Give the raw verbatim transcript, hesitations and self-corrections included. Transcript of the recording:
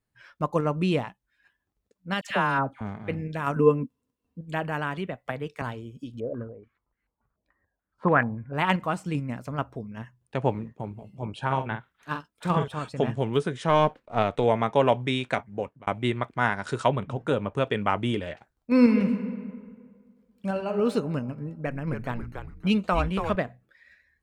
มาร์โก โรบี้อ่ะน่าจะเป็นดาวดวงดาราที่แบบไปได้ไกลอีกเยอะเลยส่วนไลออน กอสลิงเนี่ยสำหรับผมนะแต่ผมผมผมชอบนะอ่ะชอบชอบใช่ไหมผมผมรู้สึกชอบเอ่อตัวมาร์โก โรบี้กับบทบาร์บี้มากๆอ่ะคือเขาเหมือนเขาเกิดมาเพื่อเป็นบาร์บี้เลยอ่ะอืมงั้นเรารู้สึกเหมือนแบบนั้นเหมือนกันยิ่งตอนที่เขาแบบ